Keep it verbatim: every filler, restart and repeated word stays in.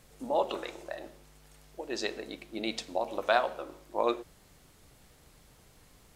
Modelling, then. What is it that you, you need to model about them? Well,